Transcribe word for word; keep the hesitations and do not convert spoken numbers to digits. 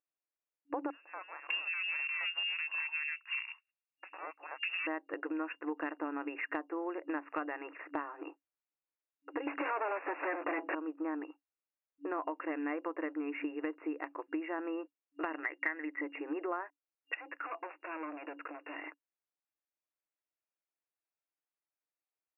k množstvu kartónových škatúľ naskladaných v spálni. Prisťahovala sa sem pred tromi dňami. No okrem najpotrebnejších vecí ako pyžamy, varnej kanvice či mydla, všetko ostalo nedotknuté.